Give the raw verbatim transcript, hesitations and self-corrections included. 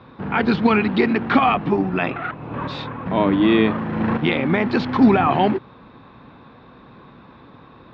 I just wanted to get in the carpool lane. Oh, yeah? Yeah, man, just cool out, homie.